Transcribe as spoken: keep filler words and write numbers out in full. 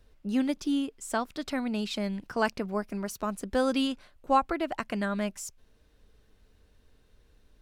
unity, self-determination, collective work and responsibility, cooperative economics,